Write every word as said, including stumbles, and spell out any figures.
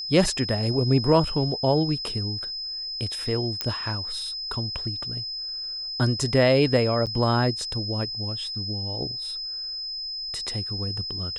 Yesterday, when we brought home all we killed, it filled the house completely, and today they are obliged to whitewash the walls to take away the blood.